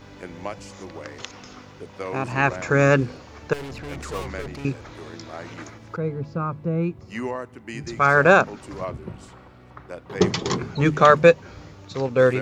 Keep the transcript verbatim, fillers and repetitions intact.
in much the way that those at half tread, thirty-three, twelve fifty. Krager Soft eight. You are to be the fired up to others that they will. New carpet. It's a little dirty.